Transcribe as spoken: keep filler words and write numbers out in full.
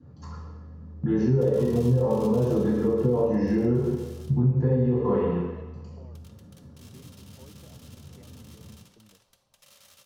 Le jeu a été nommé en hommage au développeur du jeu Gunpei Yokoi.